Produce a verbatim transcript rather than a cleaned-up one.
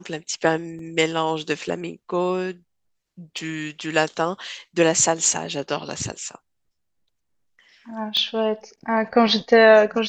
un petit peu un mélange de flamenco, du, du latin, de la salsa. J'adore la salsa. Ah, chouette. Ah, quand j'étais euh, quand